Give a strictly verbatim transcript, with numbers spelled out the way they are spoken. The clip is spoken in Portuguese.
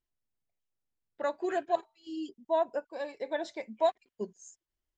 Procura Bobby. Bob, agora esqueci. Bobby Woods.